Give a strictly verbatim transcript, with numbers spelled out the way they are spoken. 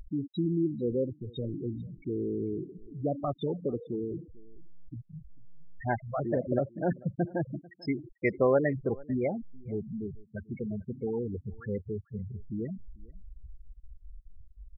un símil reverso, o sea, el que ya pasó, pero que vaya atrás. Sí, que toda la entropía, de, de prácticamente todos los objetos de entropía,